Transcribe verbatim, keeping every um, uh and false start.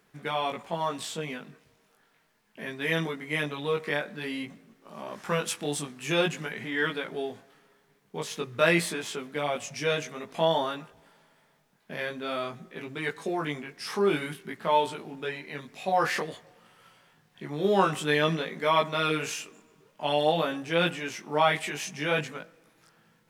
God upon sin. And then we began to look at the uh, principles of judgment here that will, what's the basis of God's judgment upon. And uh, it'll be according to truth because it will be impartial. He warns them that God knows all and judges righteous judgment.